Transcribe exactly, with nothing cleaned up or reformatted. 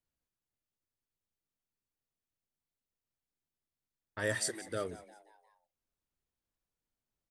هيحسم الدوري.